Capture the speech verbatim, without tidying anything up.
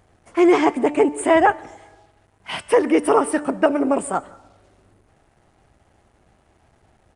انا هكذا كنتسارى حتى لقيت راسي قدام المرصه.